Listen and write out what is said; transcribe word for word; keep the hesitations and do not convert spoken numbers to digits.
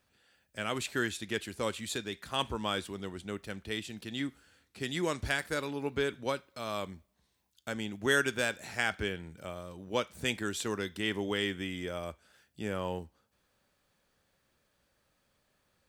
And I was curious to get your thoughts. You said they compromised when there was no temptation. Can you can you unpack that a little bit? What um, I mean, where did that happen? Uh, what thinkers sort of gave away the uh, you know?